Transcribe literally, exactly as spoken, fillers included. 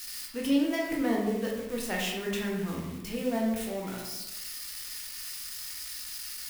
The king then commanded that the procession return home, tail end foremost.